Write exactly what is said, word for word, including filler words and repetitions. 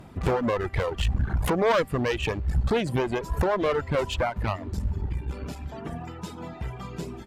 Thor Motor Coach. For more information, please visit thor motor coach dot com.